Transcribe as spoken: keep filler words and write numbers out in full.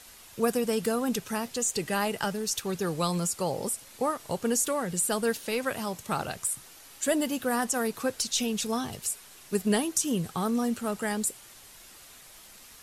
Whether they go into practice to guide others toward their wellness goals or open a store to sell their favorite health products, Trinity grads are equipped to change lives with nineteen online programs